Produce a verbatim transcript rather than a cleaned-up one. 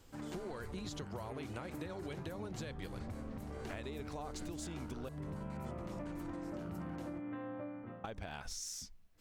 or east of Raleigh, Knightdale, Wendell, and Zebulon. At eight o'clock, still seeing delay. I pass.